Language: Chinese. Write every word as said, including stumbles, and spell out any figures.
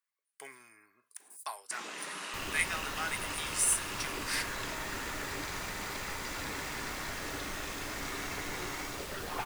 嘣，爆炸。雷刚的巴黎的意思就是